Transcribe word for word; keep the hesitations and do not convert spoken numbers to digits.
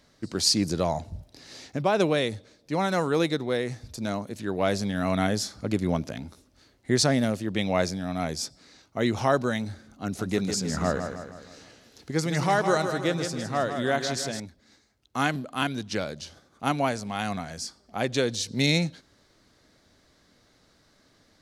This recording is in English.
supersedes it all. And by the way, do you want to know a really good way to know if you're wise in your own eyes? I'll give you one thing. Here's how you know if you're being wise in your own eyes. Are you harboring unforgiveness, unforgiveness in your heart? heart. Because when you harbor unforgiveness in your heart, you're actually saying, I'm, I'm the judge. I'm wise in my own eyes. I judge me.